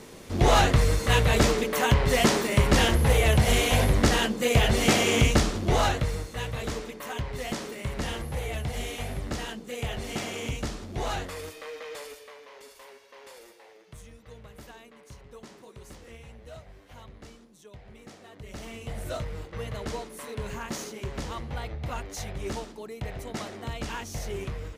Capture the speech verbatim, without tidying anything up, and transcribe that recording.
What? 中指立ってってなんでやねんなんでやねん What? 中指立ってってなんでやねんなんでやねん What? じゅうごまん在日どんこよステンド半民族みんなで Hands up When I walk through the 橋 I'm like バッチギ誇りで止まんない足